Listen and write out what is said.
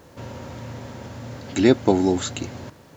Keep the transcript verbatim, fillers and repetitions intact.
глеб павловский